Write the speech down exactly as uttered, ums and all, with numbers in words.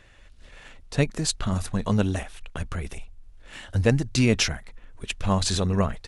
Take this pathway on the left, I pray thee, and then the deer track, which passes on the right.